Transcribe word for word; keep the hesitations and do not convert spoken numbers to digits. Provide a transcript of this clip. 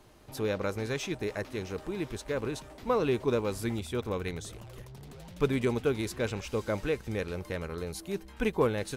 своеобразной защитой от тех же пыли, песка, брызг, мало ли куда вас занесет во время съемки. Подведем итоги и скажем, что комплект Merlin Camera Lens Kit – прикольный аксессуар.